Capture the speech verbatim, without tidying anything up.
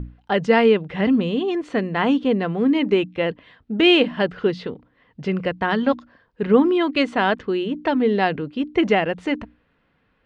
अजायब घर में इन सन्नाई के नमूने देखकर बेहद खुश हूँ, जिनका ताल्लुक रोमियो के साथ हुई तमिलनाडु की तिजारत से था।